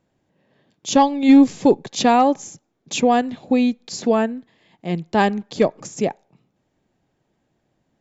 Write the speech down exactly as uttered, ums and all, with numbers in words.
Chong You Fook Charles Chuang Hui Tsuan and Tan Keong Saik